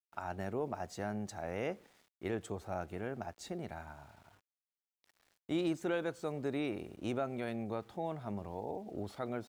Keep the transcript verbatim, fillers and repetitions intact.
아내로 맞이한 자의 이를 조사하기를 마치니라. 이 이스라엘 백성들이 이방 여인과 통혼함으로 우상을